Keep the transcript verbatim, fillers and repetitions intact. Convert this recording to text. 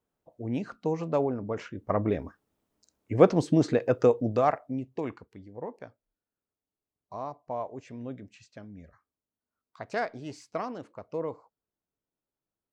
у них тоже довольно большие проблемы. И в этом смысле это удар не только по Европе, а по очень многим частям мира. Хотя есть страны, в которых